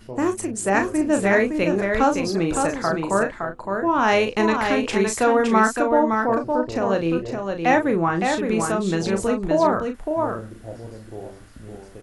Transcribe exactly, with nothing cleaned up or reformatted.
That's exactly the very thing that puzzles me, said Harcourt. Why, in a country so remarkable for fertility, everyone should be so miserably poor.